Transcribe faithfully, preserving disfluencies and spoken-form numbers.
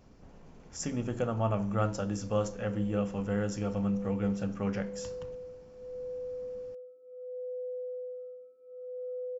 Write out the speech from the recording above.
Significant amount of grants are disbursed every year for various government programs and projects.